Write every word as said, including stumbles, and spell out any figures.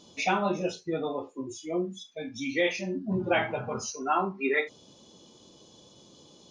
deixant la gestió de les funcions que exigeixen un tracte personal directe.